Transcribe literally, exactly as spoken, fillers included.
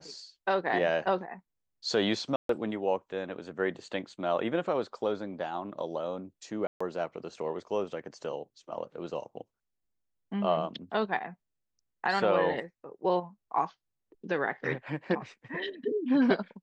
Okay. Yeah. Okay. So you smelled it when you walked in. It was a very distinct smell. Even if I was closing down alone two hours after the store was closed, I could still smell it. It was awful. hmm Um, Okay. I don't know what it so is, but we'll off the record.